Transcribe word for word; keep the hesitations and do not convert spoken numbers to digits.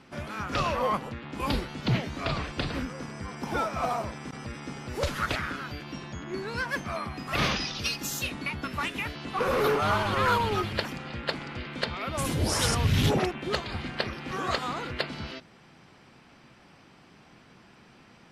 Eat shit, Net the Biker!